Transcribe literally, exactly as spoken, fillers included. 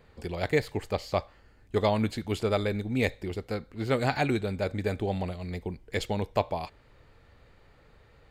tiloja keskustassa, joka on nyt, kun sitä tälleen niin kuin miettii, että se on ihan älytöntä, että miten tuommoinen on niin kuin edes voinut tapaa.